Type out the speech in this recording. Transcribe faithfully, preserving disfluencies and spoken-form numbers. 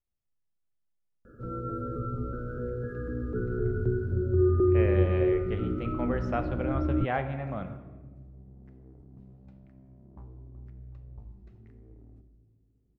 É, que a gente tem que conversar sobre a nossa viagem, né, mano?